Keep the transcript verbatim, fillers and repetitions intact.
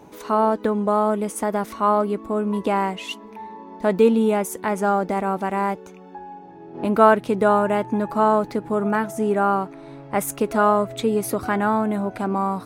ها دنبال صدف‌های پر می‌گشت تا دلی از عزا درآورد. انگار که دارد نکات پرمغزی را از کتابچه سخنان حکما